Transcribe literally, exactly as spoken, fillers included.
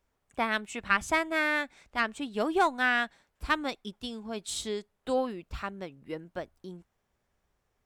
带他们去爬山啊，带他们去游泳啊，他们一定会吃多于他们原本应